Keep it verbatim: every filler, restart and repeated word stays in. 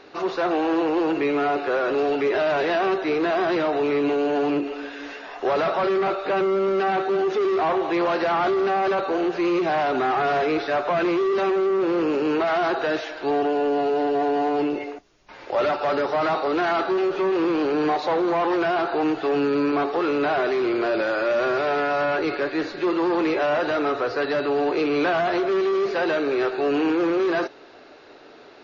أنفسهم بما كانوا بآياتنا يظلمون ولقد مكناكم في الأرض وجعلنا لكم فيها معايش قليلا ما تشكرون ولقد خلقناكم ثم صورناكم ثم قلنا للملائكة اسجدوا لآدم فسجدوا إلا إبليس لم يكن من